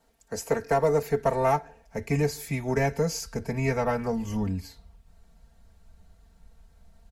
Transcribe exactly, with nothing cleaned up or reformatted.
Es tractava de fer parlar aquelles figuretes que tenia davant els ulls.